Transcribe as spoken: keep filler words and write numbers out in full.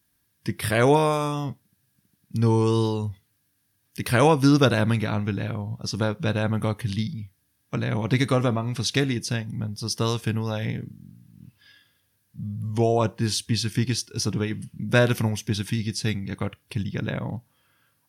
det kræver noget, det kræver at vide, hvad det er, man gerne vil lave, altså hvad, hvad det er, man godt kan lide at lave, og det kan godt være mange forskellige ting, men så stadig finde ud af, hvor er det specifikke, altså du ved, hvad er det for nogle specifikke ting, jeg godt kan lide at lave,